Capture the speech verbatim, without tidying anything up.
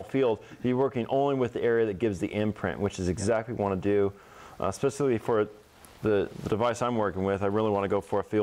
field. You're working only with the area that gives the imprint, which is exactly what I want to do, uh, especially for the, the device I'm working with. I really want to go for a field